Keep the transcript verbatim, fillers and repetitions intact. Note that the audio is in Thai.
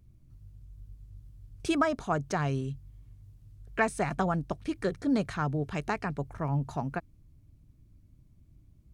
ที่ไม่พอใจกระแสตะวันตกที่เกิดขึ้นในคาบูภายใต้การปกครองของ